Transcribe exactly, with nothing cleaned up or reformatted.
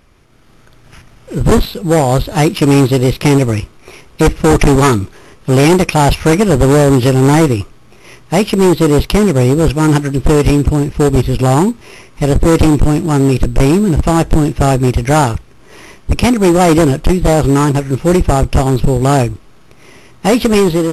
This was H M N Z S Canterbury, F four twenty-one, a Leander class frigate of the Royal New Zealand Navy. H M N Z S Canterbury was one hundred thirteen point four metres long, had a thirteen point one metre beam and a five point five metre draft. The Canterbury weighed in at two thousand nine hundred forty-five tonnes full load. H M N Z